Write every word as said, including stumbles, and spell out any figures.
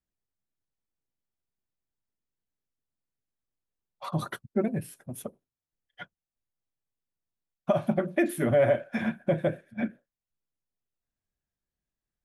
若くないですかそれ？若いですよね。